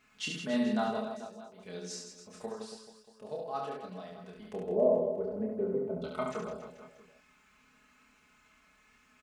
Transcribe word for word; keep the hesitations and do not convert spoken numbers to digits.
Cheap men did not like that because, of course, the whole object in life of the people below was to make their victims uncomfortable.